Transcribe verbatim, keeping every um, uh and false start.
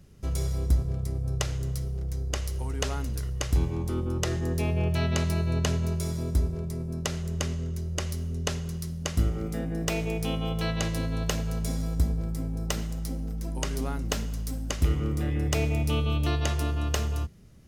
Oriolander. Oriolander.